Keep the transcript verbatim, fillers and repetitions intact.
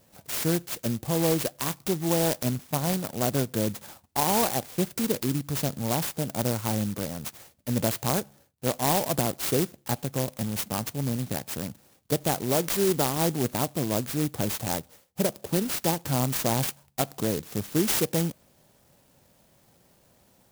shirts and polos, activewear, and fine leather goods, all at fifty to eighty percent less than other high-end brands. And the best part? They're all about safe, ethical, and responsible manufacturing. Get that luxury vibe without the luxury price tag. Hit up quince dot com slash upgrade for free shipping.